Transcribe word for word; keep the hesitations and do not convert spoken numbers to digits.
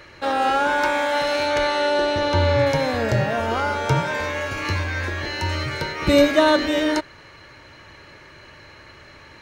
तेरा